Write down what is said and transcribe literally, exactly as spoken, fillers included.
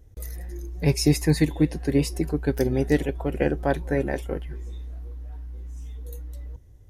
Existe un circuito turístico que permite recorrer parte del arroyo.